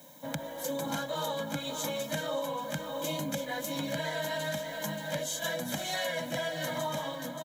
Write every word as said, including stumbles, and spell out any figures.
تو هوا پیچیده و این بی نظیره، عشق توی دل